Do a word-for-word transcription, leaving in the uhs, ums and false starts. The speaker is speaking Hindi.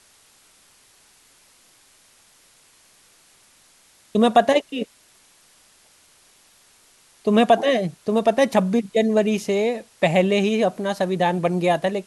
तुम्हें पता है कि तुम्हें पता है तुम्हें पता है छब्बीस जनवरी से पहले ही अपना संविधान बन गया था,